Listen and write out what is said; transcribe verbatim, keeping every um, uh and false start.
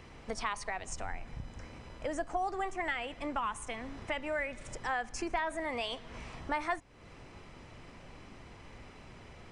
the TaskRabbit story. It was a cold winter night in Boston, February of two thousand eight. My husband